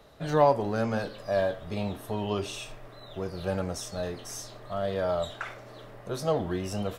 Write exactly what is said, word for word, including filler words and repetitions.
I draw the limit at being foolish with venomous snakes. I uh, there's no reason to